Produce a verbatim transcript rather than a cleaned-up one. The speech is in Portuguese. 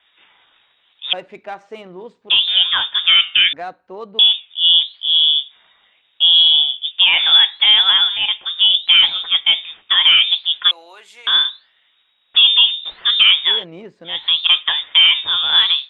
Vai ficar sem luz por pegar todo. Hoje. É nisso, né?